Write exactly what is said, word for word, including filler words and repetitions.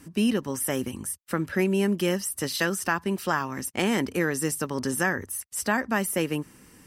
beatable savings. From premium gifts to show-stopping flowers and irresistible desserts, start by saving